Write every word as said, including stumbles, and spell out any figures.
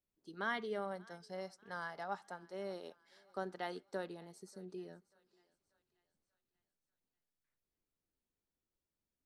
victimario, entonces nada, era bastante contradictorio en ese sentido.